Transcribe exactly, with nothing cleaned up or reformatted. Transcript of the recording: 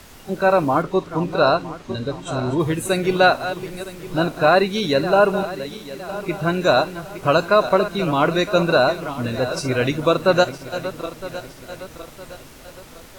ಅಲಂಕಾರ ಮಾಡ್ಕೋತ ಕುಂತ್ರ ನಂಗ ಚೂರು ಹಿಡಿಸಂಗಿಲ್ಲ. ನನ್ ಕಾರಿಗೆ ಎಲ್ಲಾರು ಹಂಗ ಫಳಕ ಫಳಕಿ ಮಾಡ್ಬೇಕಂದ್ರ ನಂಗ ಚಿರಡಿಗೆ ಬರ್ತದ.